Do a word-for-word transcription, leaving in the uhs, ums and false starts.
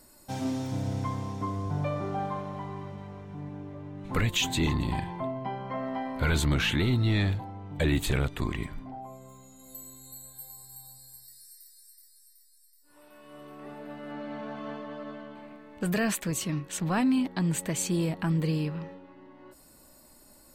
Прочтение. Размышления о литературе. Здравствуйте, с вами Анастасия Андреева.